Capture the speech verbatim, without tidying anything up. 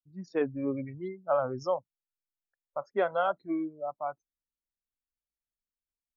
Je dis, c'est de revenir à la raison. Parce qu'il y en a que, à partir